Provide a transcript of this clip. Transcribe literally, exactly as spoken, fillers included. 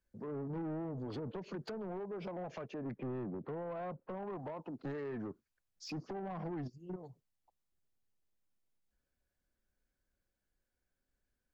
no ovo. Se eu estou fritando um ovo, eu jogo uma fatia de queijo. Então é pão, eu boto queijo. Se for um arrozinho...